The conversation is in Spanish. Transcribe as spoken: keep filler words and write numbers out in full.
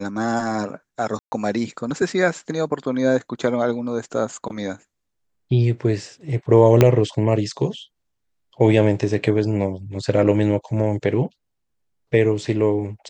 la mar, arroz con marisco. No sé si has tenido oportunidad de escuchar alguno de estas comidas. Y pues he probado el arroz con mariscos. Obviamente sé que pues no, no será lo mismo como en Perú, pero sí lo,